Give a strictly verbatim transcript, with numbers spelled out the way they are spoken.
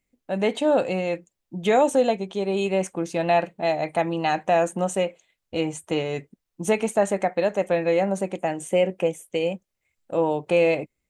De hecho, eh, yo soy la que quiere ir a excursionar, eh, a caminatas, no sé, este, sé que está cerca Perote, pero en realidad no sé qué tan cerca esté o qué.